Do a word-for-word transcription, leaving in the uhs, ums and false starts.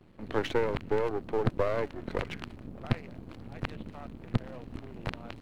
Per sales bill reported by agriculture. I, I just talked to Harold Cooley last